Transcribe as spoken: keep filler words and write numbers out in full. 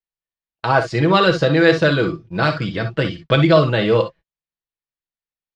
ఆ సినిమాలో సన్నివేశాలు నాకు ఎంత ఇబ్బందిగా ఉన్నాయో